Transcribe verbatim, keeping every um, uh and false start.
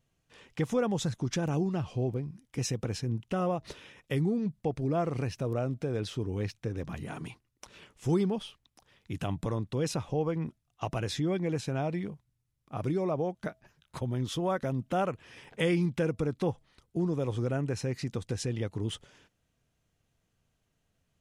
que fuéramos a escuchar a una joven que se presentaba en un popular restaurante del suroeste de Miami. Fuimos, y tan pronto esa joven apareció en el escenario, abrió la boca, comenzó a cantar e interpretó uno de los grandes éxitos de Celia Cruz.